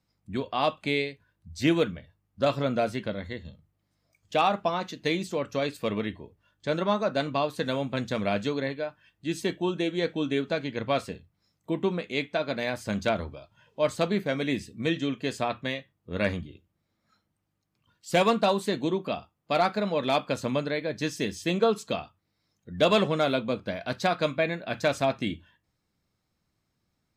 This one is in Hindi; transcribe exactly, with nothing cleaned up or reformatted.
जो आपके जीवन में दखल अंदाजी कर रहे हैं। चार, पांच, तेईस और चौबीस फरवरी को चंद्रमा का धन भाव से नवम पंचम राजयोग रहेगा, जिससे कुल देवी या कुल देवता की कृपा से कुटुंब में एकता का नया संचार होगा और सभी फैमिलीज मिलजुल के साथ में रहेंगी। सेवंथ हाउस से गुरु का पराक्रम और लाभ का संबंध रहेगा, जिससे सिंगल्स का डबल होना लगभग तय। अच्छा कंपेनियन, अच्छा साथी